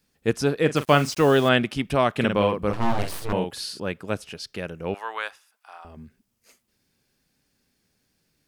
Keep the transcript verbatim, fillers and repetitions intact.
it's a it's a fun storyline to keep talking about, but holy smokes, like let's just get it over with. Um,